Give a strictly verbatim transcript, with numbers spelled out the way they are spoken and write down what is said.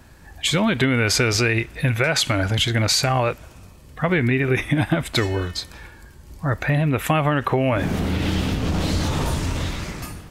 She's only doing this as a investment. I think she's going to sell it probably immediately afterwards. Or pay him the five hundred coin.